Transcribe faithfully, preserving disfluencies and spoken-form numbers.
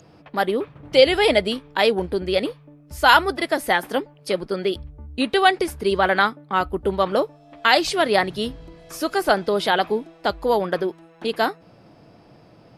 మరియు తెలివైనది అయి ఉంటుంది అని సాముద్రిక శాస్త్రం చెబుతుంది. ఇటువంటి స్త్రీ వలన ఆ కుటుంబంలో ఐశ్వర్యానికి, సుఖ సంతోషాలకు తక్కువ ఉండదు. ఇక